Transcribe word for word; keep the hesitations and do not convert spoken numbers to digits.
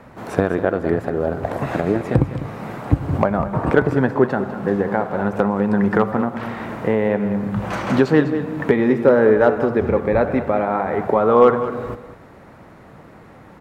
Sí, Ricardo, si quieres saludar a nuestra audiencia. Bueno, creo que sí me escuchan desde acá para no estar moviendo el micrófono. Eh, yo soy el periodista de datos de Properati para Ecuador,